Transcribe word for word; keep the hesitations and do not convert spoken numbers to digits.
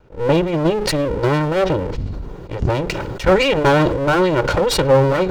maybe linked to nine eleven, you think? Turkey and Mali or Kosovo, right?